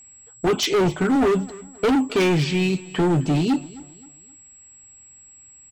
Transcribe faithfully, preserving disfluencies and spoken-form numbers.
which include M K G two D,